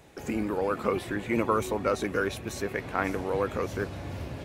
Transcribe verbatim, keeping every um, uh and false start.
themed roller coasters. Universal does a very specific kind of roller coaster.